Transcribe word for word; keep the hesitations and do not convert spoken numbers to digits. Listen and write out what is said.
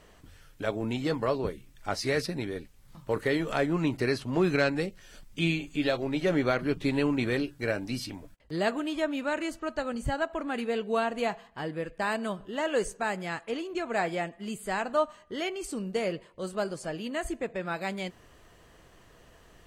Lagunilla en Broadway, hacia ese nivel, porque hay, hay un interés muy grande y, y Lagunilla, mi barrio, tiene un nivel grandísimo. Lagunilla, mi barrio es protagonizada por Maribel Guardia, Albertano, Lalo España, El Indio Bryan, Lizardo, Lenny Sundel, Osvaldo Salinas y Pepe Magaña.